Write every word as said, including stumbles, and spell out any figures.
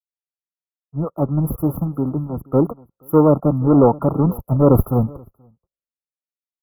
New administration building was built, so were the new locker rooms and a restaurant.